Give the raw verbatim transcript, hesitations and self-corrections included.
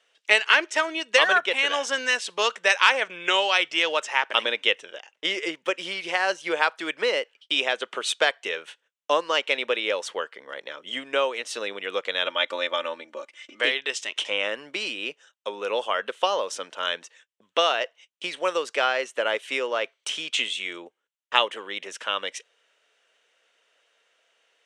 And I'm telling you, there are panels in this book that I have no idea what's happening. I'm going to get to that. He, but he has, you have to admit, he has a perspective unlike anybody else working right now. You know instantly when you're looking at a Michael Avon Oeming book. Very it distinct. Can be a little hard to follow sometimes, but he's one of those guys that I feel like teaches you how to read his comics.